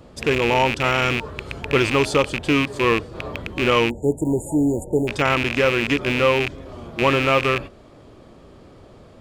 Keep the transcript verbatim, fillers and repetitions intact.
It's been a long time, but it's no substitute for, you know, intimacy and spending time together and getting to know one another.